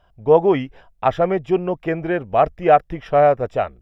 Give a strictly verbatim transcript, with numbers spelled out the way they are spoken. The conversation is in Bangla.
গগৈ আসামের জন্য কেন্দ্রের বাড়তি আর্থিক সহায়তা চান।